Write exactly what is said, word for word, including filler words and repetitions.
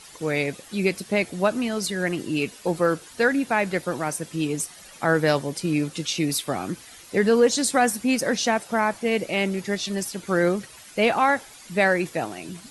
microwave. You get to pick what meals you're going to eat. Over thirty-five different recipes are available to you to choose from. Their delicious recipes are chef crafted and nutritionist approved. They are very filling.